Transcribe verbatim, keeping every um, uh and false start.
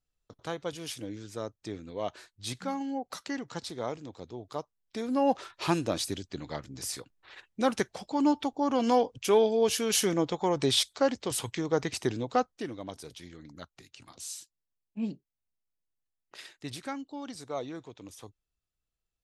タイパ重視のユーザーっていうのは、時間をかける価値があるのかどうかっていうのを判断しているっていうのがあるんですよ。なので、ここのところの情報収集のところでしっかりと訴求ができているのかっていうのがまずは重要になっていきます。はい。で、時間効率が良いことの訴